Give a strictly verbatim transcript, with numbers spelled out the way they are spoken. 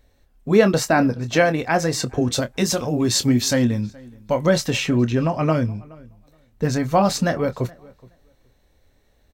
We understand that the journey as a supporter isn't always smooth sailing, but rest assured you're not alone. There's a vast network of